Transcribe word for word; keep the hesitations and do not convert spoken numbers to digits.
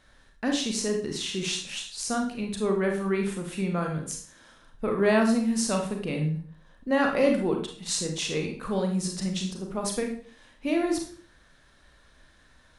As she said this, she sh- sunk into a reverie for a few moments, but rousing herself again, "Now, Edward," said she, calling his attention to the prospect, "here is